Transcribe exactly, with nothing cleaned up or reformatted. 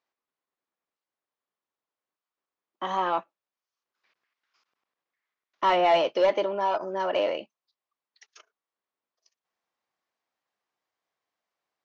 Ajá, a ver, a ver, te voy a tener una, una breve.